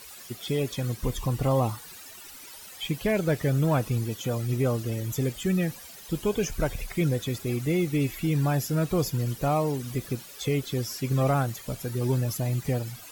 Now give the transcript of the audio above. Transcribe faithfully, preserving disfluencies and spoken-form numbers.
ceea ce nu poți controla. Și chiar dacă nu atingi acel nivel de înțelepciune, tu totuși practicând aceste idei vei fi mai sănătos mental decât cei ce sunt ignoranți față de lumea sa internă.